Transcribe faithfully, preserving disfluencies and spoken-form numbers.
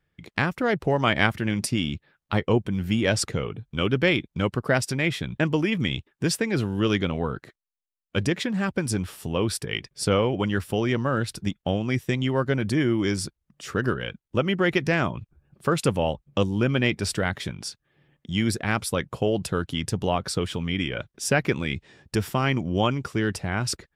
After I pour my afternoon tea, I open V S Code. No debate, no procrastination. And believe me, this thing is really going to work. Addiction happens in flow state, so when you're fully immersed, the only thing you are going to do is trigger it. Let me break it down. First of all, eliminate distractions. Use apps like Cold Turkey to block social media. Secondly, define one clear task,